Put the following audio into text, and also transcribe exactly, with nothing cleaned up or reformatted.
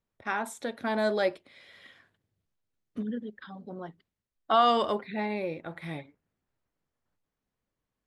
Pasta kind of like, what do they call them? Like, oh, okay, okay.